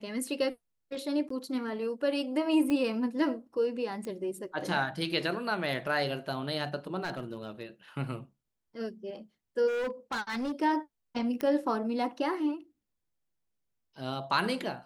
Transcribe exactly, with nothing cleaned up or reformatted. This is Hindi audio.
केमिस्ट्री का क्वेश्चन ही पूछने वाली हूँ, पर एकदम इजी है, मतलब कोई भी आंसर दे सकता अच्छा है। ठीक है, चलो ना मैं ट्राई करता हूँ, नहीं आता तो मना कर दूंगा फिर। ओके, तो पानी का केमिकल फॉर्मूला क्या है? अ, पानी का